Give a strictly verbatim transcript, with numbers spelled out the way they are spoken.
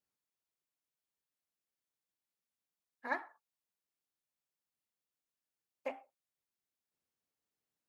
Hả? Cái